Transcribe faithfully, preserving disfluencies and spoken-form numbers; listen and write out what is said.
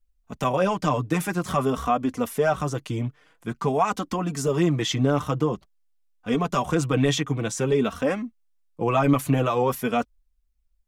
אתה רואה אותה עודפת את חברך בטלפיה החזקים, וקורעת אותו לגזרים בשיניה החדות. האם אתה אוחז בנשק ומנסה להילחם? או אולי מפנה לעורף ורץ?